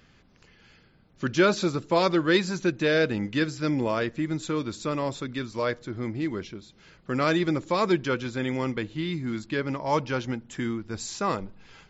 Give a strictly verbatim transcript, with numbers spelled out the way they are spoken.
For just as the Father raises the dead and gives them life, even so the Son also gives life to whom he wishes. For not even the Father judges anyone, but he who has given all judgment to the Son,